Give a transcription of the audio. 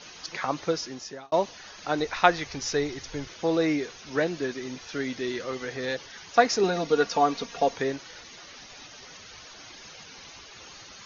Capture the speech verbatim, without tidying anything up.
campus in Seattle, and it, as you can see, it's been fully rendered in three D over here. It takes a little bit of time to pop in.